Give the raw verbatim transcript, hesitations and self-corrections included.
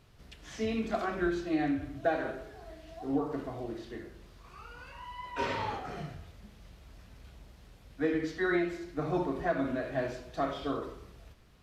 seem to understand better the work of the Holy Spirit. They've experienced the hope of heaven that has touched earth.